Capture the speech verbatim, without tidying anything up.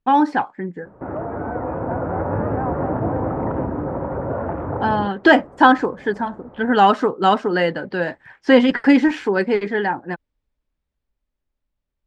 猫小甚至。呃，对，仓鼠是仓鼠，就是老鼠老鼠类的，对，所以是可以是鼠，也可以是两两。